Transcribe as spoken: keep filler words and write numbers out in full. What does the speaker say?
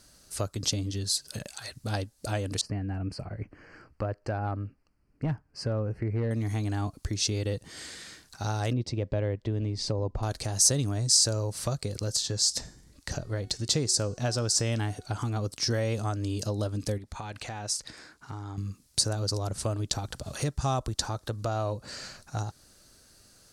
fucking changes. I, I, I understand that. I'm sorry. But, um, yeah, so if you're here and you're hanging out, appreciate it. Uh, I need to get better at doing these solo podcasts anyway, so fuck it. Let's just cut right to the chase. So as I was saying, I, I hung out with Dre on the eleven thirty podcast. Um, so that was a lot of fun. We talked about hip hop. We talked about, uh,